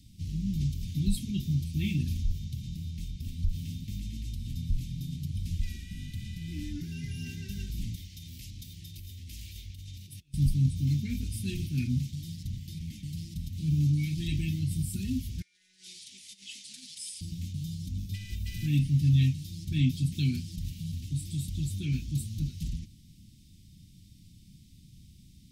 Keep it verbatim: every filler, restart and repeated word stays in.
I just want to complete it. This one's going great. Let's save it then. Well done, driver. You're being nice and safe. Please continue. Please, just do it. Just, just, just do it. Just.